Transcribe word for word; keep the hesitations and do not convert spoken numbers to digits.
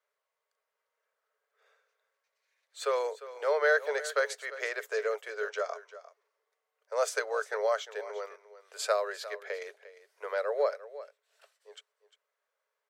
So, no American expects to be paid if they don't do their job. Unless they work in Washington when the salaries get paid, no matter what.